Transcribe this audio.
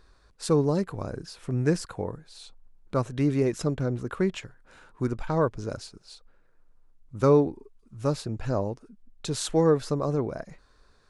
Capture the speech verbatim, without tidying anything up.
So likewise, from this course doth deviate sometimes the creature, who the power possesses, though thus impelled, to swerve some other way,